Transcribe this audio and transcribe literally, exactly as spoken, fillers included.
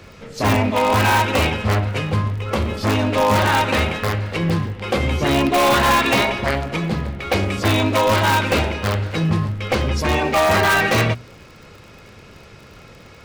Sembolable, sembolable, sembolable, sembolable, sembolable.